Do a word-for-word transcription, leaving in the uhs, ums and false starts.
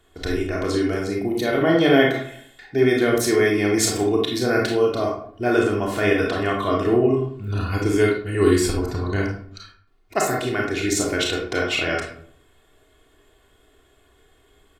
hogy inkább az ő benzinkútjára menjenek. David reakciója egy ilyen visszafogott üzenet volt, a lelövöm a fejedet a nyakadról. Na, hát ezért még jól visszafogta magát. Aztán kiment és visszafestette saját